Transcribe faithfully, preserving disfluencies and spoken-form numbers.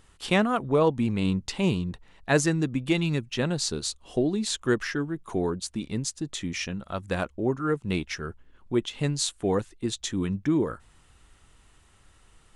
cannot well be maintained, as in the beginning of Genesis, Holy Scripture records the institution of that order of nature which henceforth is to endure.